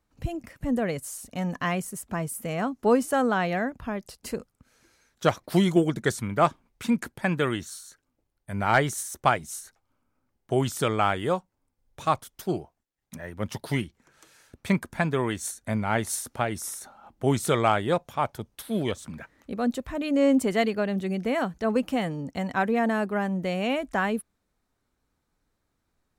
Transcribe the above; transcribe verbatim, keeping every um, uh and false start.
Pink Panthers and Ice Spice예요. Boys a Liar Part 투. 자, 구 위 곡을 듣겠습니다. Pink Panthers and Ice Spice, Boys a Liar Part 투. 네, 이번 주 구 위 Pink Panthers and Ice Spice, Boys a Liar Part 투였습니다. 이번 주 팔 위는 제자리 걸음 중인데요. The Weeknd and Ariana Grande의 Dive